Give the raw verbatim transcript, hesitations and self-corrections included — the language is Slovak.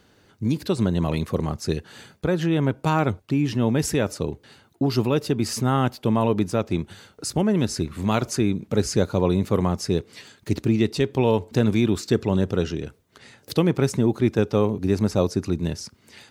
Nikto sme nemali informácie. Prežijeme pár týždňov, mesiacov. Už v lete by snáď to malo byť za tým. Spomeňme si, v marci presiakávali informácie, keď príde teplo, ten vírus teplo neprežije. V tom je presne ukryté to, kde sme sa ocitli dnes.